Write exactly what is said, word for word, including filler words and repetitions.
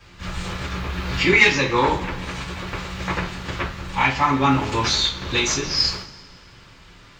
A few years ago, I found one of those places